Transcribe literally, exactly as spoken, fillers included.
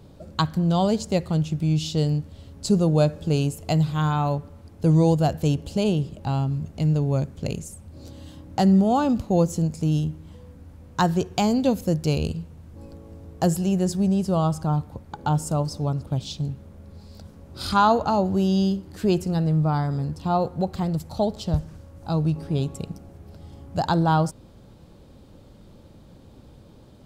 acknowledge their contribution to the workplace and how the role that they play um, in the workplace. And more importantly, at the end of the day, as leaders, we need to ask our, ourselves one question. How are we creating an environment? How, what kind of culture are we creating that allows